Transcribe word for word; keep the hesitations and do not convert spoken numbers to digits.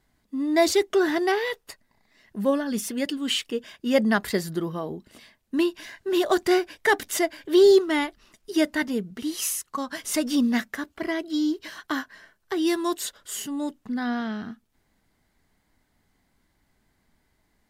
Neřekl hned, volali světlušky jedna přes druhou. My, my o té kapce víme, je tady blízko, sedí na kapradí a, a je moc smutná.